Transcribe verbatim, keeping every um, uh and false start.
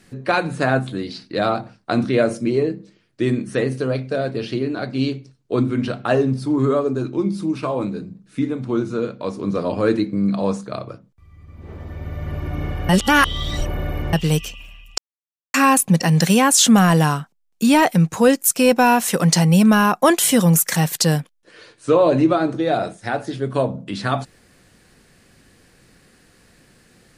ganz herzlich, ja, Andreas Mehl, den Sales Director der Schelen A G, und wünsche allen Zuhörenden und Zuschauenden viele Impulse aus unserer heutigen Ausgabe. Blick. Podcast mit Andreas Schmaler, Ihr Impulsgeber für Unternehmer und Führungskräfte. So, lieber Andreas, herzlich willkommen. Ich habe